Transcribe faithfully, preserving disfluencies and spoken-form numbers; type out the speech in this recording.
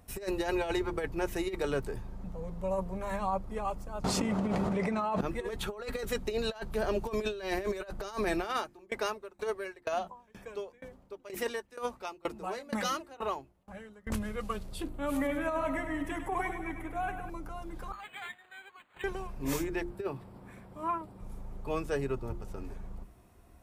से अनजान गाड़ी पे बैठना सही है गलत है? बहुत बड़ा गुनाह है आपकी हाथ से अच्छी, लेकिन आप हम तुम्हें छोड़े कैसे? तीन लाख हमको मिल रहे हैं, मेरा काम है ना, तुम भी काम करते हो बेल्ट का, तो तो पैसे लेते हो, काम करते हो, वही मैं काम कर रहा हूँ। लेकिन मेरे बच्चे, मेरे आगे पीछे कोई नहीं दिख रहा है, मकान कहाँ जाएंगे मेरे बच्चे लोग? मूवी देखते हो? हाँ। कौन सा हीरो तुम्हें पसंद है?